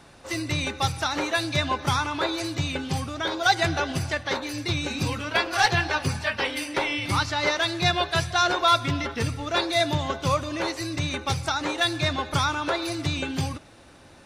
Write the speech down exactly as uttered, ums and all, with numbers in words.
పచ్చాని రంగేమో ప్రాణమయ్యింది మూడు రంగుల జెండ ముచ్చటయ్యింది మూడు రంగుల జెండ ముచ్చటయ్యింది ఆశాయ రంగేమో కష్టాలు బాబింది తెలుపు రంగేమో తోడు నిలిసింది పచ్చాని రంగేమో ప్రాణమయ్యింది